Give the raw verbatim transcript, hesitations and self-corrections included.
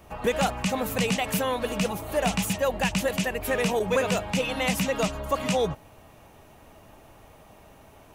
Big up, coming for they necks, I don't really give a fit up. Still got clips that'll tell they whole wake up. Hating ass nigga, fuck you gon'